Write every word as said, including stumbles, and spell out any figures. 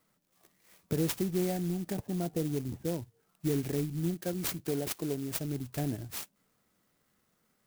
Pero esta idea nunca se materializó y el rey nunca visitó las colonias americanas.